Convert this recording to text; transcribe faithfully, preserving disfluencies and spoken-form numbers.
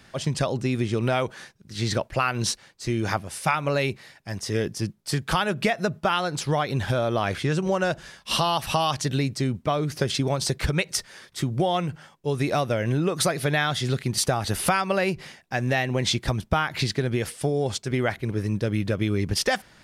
Watching Total Divas, you'll know she's got plans to have a family and to, to, to kind of get the balance right in her life. She doesn't want to half-heartedly do both, so she wants to commit to one or the other. And it looks like for now she's looking to start a family, and then when she comes back, she's going to be a force to be reckoned with in W W E. But Steph...